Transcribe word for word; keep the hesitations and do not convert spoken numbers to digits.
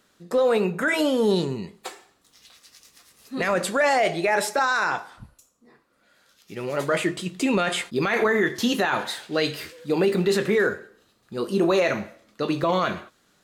Glowing green. Now it's red. You gotta stop. No. You don't want to brush your teeth too much. You might wear your teeth out. Like, you'll make them disappear. You'll eat away at them. They'll be gone.